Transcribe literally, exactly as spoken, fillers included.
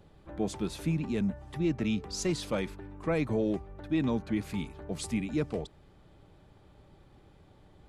Posbus vier een twee drie ses vyf Craig Hall twee nul twee vier of stuur 'n e-pos